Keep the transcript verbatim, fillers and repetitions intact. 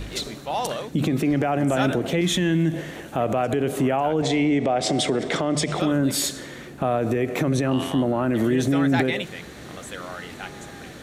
If we follow. You can think about him by implication, uh, by a bit of theology, by some sort of consequence uh, that comes down from a line of reasoning. Don't attack anything.